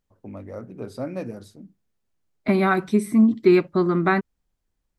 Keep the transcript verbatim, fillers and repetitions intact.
aklıma geldi de sen ne dersin? E ya kesinlikle yapalım. Ben